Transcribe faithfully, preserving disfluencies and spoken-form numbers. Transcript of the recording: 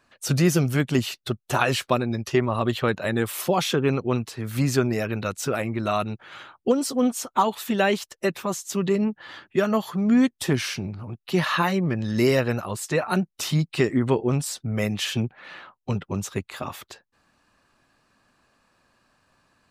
Zu diesem wirklich total spannenden Thema habe ich heute eine Forscherin und Visionärin dazu eingeladen, uns uns auch vielleicht etwas zu den ja noch mythischen und geheimen Lehren aus der Antike über uns Menschen und unsere Kraft